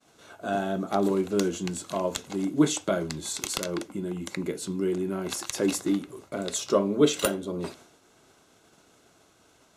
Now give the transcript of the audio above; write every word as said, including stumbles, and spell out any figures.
um, alloy versions of the Wishbones. So, you know, you can get some really nice, tasty, uh, strong Wishbones on you.